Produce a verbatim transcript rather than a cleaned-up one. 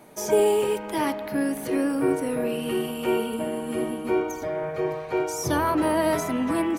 Seed that grew through the reeds, summers and winters.